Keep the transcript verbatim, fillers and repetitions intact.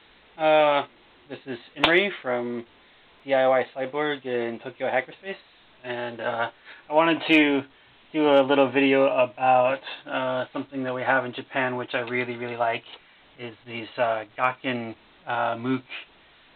Uh, this is Imri from D I Y Cyborg in Tokyo Hackerspace, and uh, I wanted to do a little video about uh, something that we have in Japan, which I really, really like, is these uh, Gakken uh, MOOC